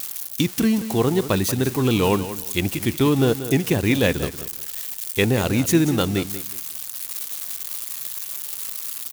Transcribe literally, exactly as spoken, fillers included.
ഇത്രയും കുറഞ്ഞ പലിശ നിരക്കുള്ള ലോൺ എനിക്ക് കിട്ടുമെന്ന് എനിക്കറിയില്ലായിരുന്നു. എന്നെ അറിയിച്ചതിന് നന്ദി.